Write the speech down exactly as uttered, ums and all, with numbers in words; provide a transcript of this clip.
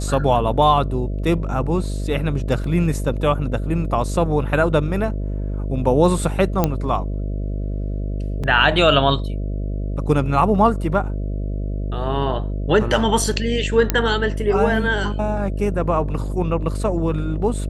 بيتعصبوا على بعض، وبتبقى بص احنا مش داخلين نستمتعوا، احنا داخلين نتعصبوا ونحرقوا دمنا ونبوظوا صحتنا ونطلعوا. ده عادي ولا مالتي؟ كنا بنلعبوا مالتي بقى. اه وانت ما بصيتليش وانت ما عملت لي وانا كده بقى بنخون بنخسر. والبص